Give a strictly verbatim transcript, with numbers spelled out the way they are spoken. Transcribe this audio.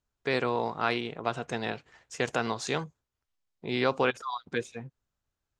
pero ahí vas a tener cierta noción. Y yo por eso empecé.